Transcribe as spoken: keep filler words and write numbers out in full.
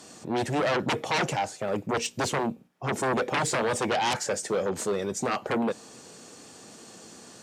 retweet our the podcast account, like which this one hopefully will get posted on once I get access to it, hopefully, and it's not permanent.